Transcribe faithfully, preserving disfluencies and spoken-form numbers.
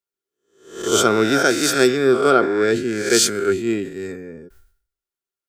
Η προσαρμογή θα αρχίσει να γίνεται τώρα που έχει θέσει συμμετοχή και